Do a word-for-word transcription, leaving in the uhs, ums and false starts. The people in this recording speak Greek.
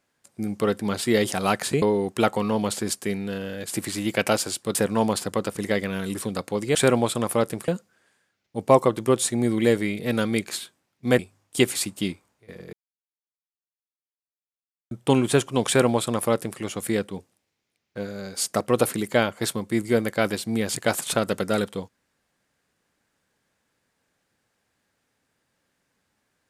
την προετοιμασία έχει αλλάξει. Το πλακωνόμαστε στην, στη φυσική κατάσταση που τσερνόμαστε από τα φιλικά για να λυθούν τα πόδια. Ξέρουμε όσον αφορά την φυσική. Ο ΠΑΟΚ από την πρώτη στιγμή δουλεύει ένα μίξ με και φυσική. Τον Λουτσέσκου τον ξέρουμε όσον αφορά την φιλοσοφία του. Ε, στα πρώτα φιλικά χρησιμοποιεί δύο ενδεκάδες, μία σε κάθε σαράντα πέντε λεπτό.